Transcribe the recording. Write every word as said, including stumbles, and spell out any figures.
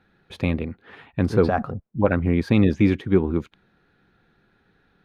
understanding. And so exactly. what I'm hearing you saying is these are two people who've